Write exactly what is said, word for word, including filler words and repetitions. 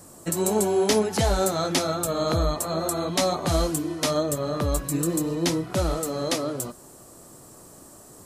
Bu cana ama Allah yukarı.